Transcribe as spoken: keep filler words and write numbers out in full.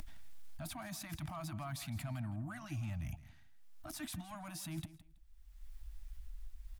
That's why a safe deposit box can come in really handy. Let's explore what a safe